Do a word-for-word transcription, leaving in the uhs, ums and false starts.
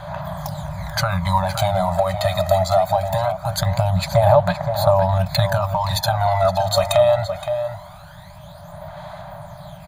Try to do what I can to avoid taking things off like that, but sometimes you can't help it. So I'm going to take off all these ten millimeter bolts I can.